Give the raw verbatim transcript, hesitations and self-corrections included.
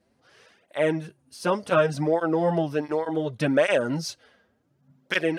and sometimes more normal than normal demands, but in